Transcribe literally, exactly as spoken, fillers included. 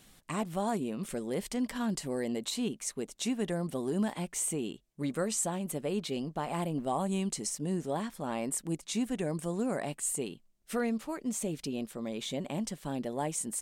Add volume for lift and contour in the cheeks with Juvederm Voluma X C. Reverse signs of aging by adding volume to smooth laugh lines with Juvederm Volure X C. For important safety information and to find a licensed